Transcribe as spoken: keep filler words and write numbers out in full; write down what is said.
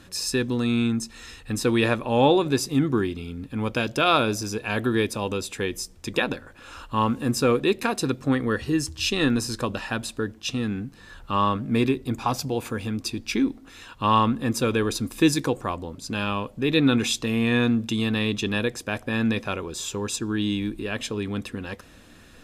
siblings. And so we have all of this inbreeding, and what that does is it aggregates all those traits together. Um, and so it got to the point where his chin, this is called the Habsburg chin, um, made it impossible for him to chew. Um, and so there were some physical problems. Now, they didn't understand D N A genetics back then. They thought it was sorcery. He actually went through an